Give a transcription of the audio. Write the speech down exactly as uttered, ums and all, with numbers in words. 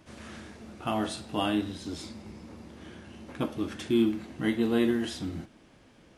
Power supply uses a couple of tube regulators and